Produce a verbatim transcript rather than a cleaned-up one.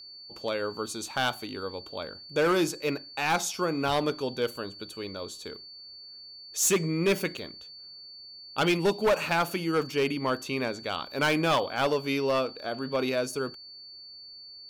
player versus half a year of a player. There is an astronomical difference between those two. Significant. I mean, look what half a year of J D Martinez got. And I know, Al Avila, everybody has their...